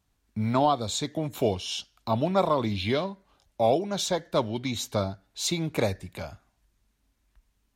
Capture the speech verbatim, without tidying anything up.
No ha de ser confós amb una religió o una secta budista sincrètica.